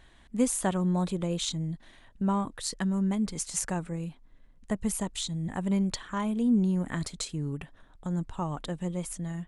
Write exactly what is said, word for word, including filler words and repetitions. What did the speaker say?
This subtle modulation marked a momentous discovery, the perception of an entirely new attitude on the part of her listener.